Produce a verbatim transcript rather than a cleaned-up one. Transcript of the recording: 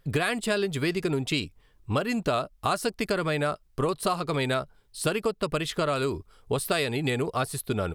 Grand challenge వేదిక నుంచి మరింత ఆసక్తికరమైన, ప్రోత్సాహకమైన, సరికొత్త పరిష్కారాలు వస్తాయని నేను ఆశిస్తున్నాను.